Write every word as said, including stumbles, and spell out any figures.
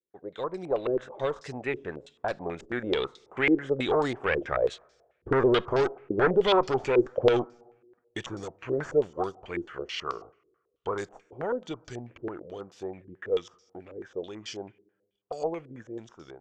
Regarding the alleged harsh conditions at Moon Studios, creators of the Ori franchise, per the report, one developer says, quote, "It's an oppressive workplace for sure, but it's hard to pinpoint one thing because, in isolation, all of these incidents